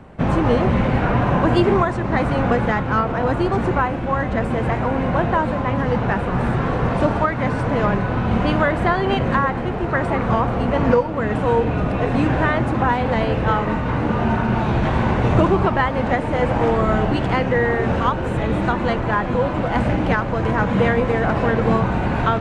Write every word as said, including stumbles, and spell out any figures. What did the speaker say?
To me, what's even more surprising was that um, I was able to buy four dresses at only one thousand nine hundred pesos. So four dresses na yun. They were selling it at fifty percent off, even lower. So if you plan to buy like um, Coco Cabana dresses or weekender tops and stuff like that, go to S M Quiapo. They have very very affordable um,